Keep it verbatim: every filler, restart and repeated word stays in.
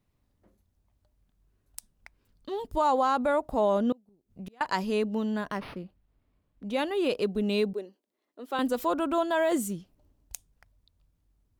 Mpo a wɔaber kɔɔ no gu dua ahabun no ase. Dua no yɛ ebunuebun. Mfantsefo dodow nara dzi.